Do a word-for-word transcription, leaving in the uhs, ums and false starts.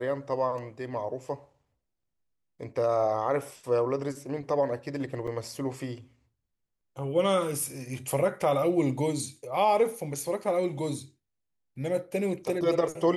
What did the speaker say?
ريان طبعا دي معروفة. انت عارف ولاد رزق مين طبعا، اكيد اللي كانوا بيمثلوا فيه. هو انا س- اتفرجت على اول جزء، اه عارفهم، بس اتفرجت على اول جزء. انما التاني طب والتالت ده تقدر لسه. تقول